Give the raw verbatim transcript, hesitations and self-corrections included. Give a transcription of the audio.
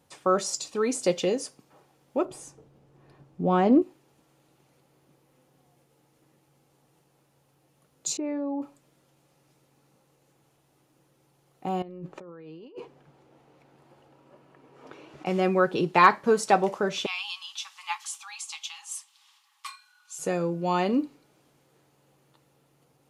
first three stitches. Whoops. One, two, and three. And then work a back post double crochet in each of the next three stitches. So one,